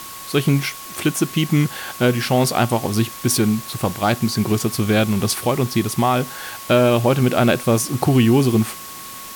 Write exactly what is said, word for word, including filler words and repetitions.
solchen Flitzepiepen äh, die Chance einfach auf sich ein bisschen zu verbreiten, ein bisschen größer zu werden und das freut uns jedes Mal. Äh, heute mit einer etwas kurioseren